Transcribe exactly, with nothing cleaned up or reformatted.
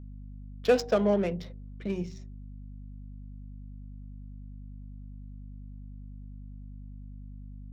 Just a moment, please.